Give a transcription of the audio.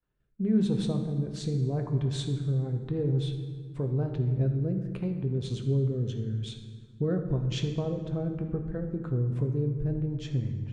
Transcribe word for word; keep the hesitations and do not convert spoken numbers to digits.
News of something that seemed likely to suit her ideas for Letty at length came to Missus Wardour's ears, whereupon she thought it time to prepare the girl for the impending change.